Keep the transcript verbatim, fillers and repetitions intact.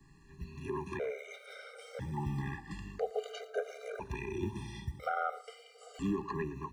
gli europei, non i cittadini europei, ma io credo